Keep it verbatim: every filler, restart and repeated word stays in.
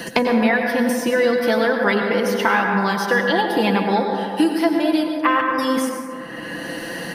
an American serial killer, rapist, child molester, and cannibal who committed at least